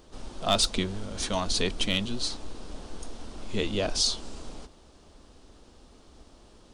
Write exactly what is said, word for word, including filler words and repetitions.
ask you if you want to save changes. You hit yes.